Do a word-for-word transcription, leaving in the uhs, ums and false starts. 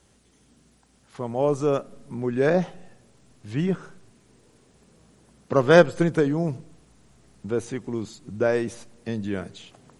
Famosa mulher, vir. Provérbios trinta e um, versículos dez em diante.